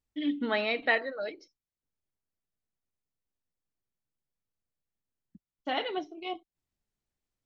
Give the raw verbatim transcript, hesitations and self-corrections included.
Manhã e tarde e noite. Sério? Mas por quê?